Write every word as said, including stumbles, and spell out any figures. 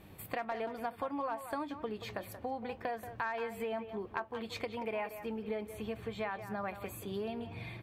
Trabalhamos na formulação de políticas públicas, a exemplo, a política de ingresso de imigrantes e refugiados na U F S M,